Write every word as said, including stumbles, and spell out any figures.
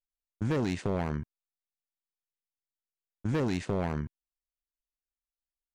Villiform. Villiform.